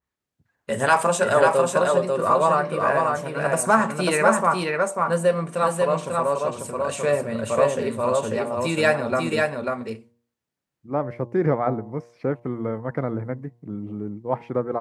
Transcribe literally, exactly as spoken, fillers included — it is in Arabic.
يعني هلعب فراشة الأول. الفراشة دي بتبقى عبارة عن إيه؟ عبارة عن إيه؟ أنا بسمعها كتير، يعني بسمع كتير، يعني بسمع ناس دايما بتلعب فراشة فراشة، بس مبقاش فاهم يعني فراشة إيه فراشة إيه، هطير يعني ولا أطير يعني ولا أعمل إيه؟ لا مش هطير يا معلم. بص شايف المكنة اللي هناك دي، ال- الوحش ده بيلعب